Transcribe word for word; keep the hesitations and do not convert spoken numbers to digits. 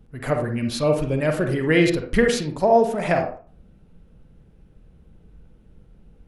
Recovering himself with an effort, he raised a piercing call for help.